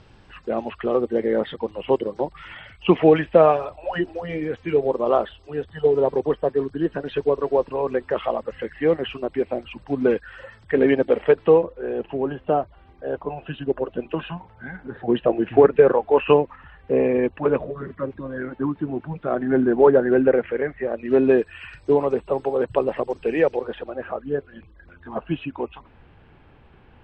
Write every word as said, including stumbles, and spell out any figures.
quedamos claro que tenía que quedarse con nosotros, ¿no? Es un futbolista muy muy estilo Bordalás, muy estilo de la propuesta que él utiliza. En ese cuatro cuatro dos le encaja a la perfección, es una pieza en su puzzle que le viene perfecto. Eh, futbolista eh, con un físico portentoso, ¿eh? futbolista muy fuerte, rocoso, eh, puede jugar tanto de, de último punta a nivel de boya, a nivel de referencia, a nivel de, de uno de estar un poco de espaldas a portería porque se maneja bien en, en el tema físico.